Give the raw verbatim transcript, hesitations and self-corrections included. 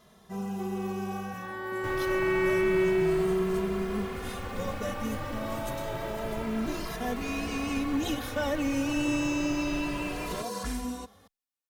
میخریم میخریم